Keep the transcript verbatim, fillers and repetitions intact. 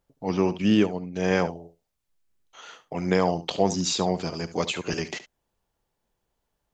Aujourd'hui, on est en, on est en transition vers les voitures électriques.